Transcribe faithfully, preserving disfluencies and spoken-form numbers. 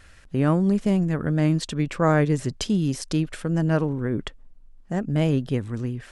The only thing that remains to be tried is a tea steeped from the nettle root. That may give relief.